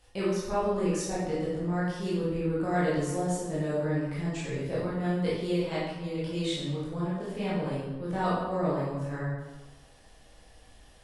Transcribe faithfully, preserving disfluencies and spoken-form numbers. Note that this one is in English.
It was probably expected that the Marquis would be regarded as less of an ogre in the country if it were known that he had had communication with one of the family without quarrelling with her.